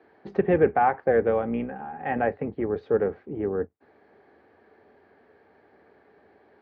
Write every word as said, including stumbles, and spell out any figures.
Just to pivot back there, though, I mean, and I think you were sort of, you were